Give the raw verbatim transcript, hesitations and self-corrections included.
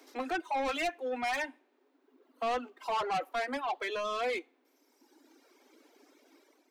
มึงก็โทรเรียกกูไหมเออถอดหลอดไฟแม่งออกไปเลย